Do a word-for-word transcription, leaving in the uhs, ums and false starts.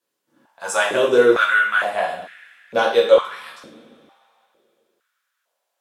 as I held their letter in my hand, not yet opening it.